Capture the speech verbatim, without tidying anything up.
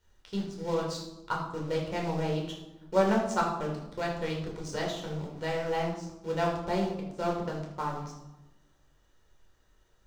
Kids' words after they came of age were not suffered to enter into possession of their lands without paying exorbitant fines.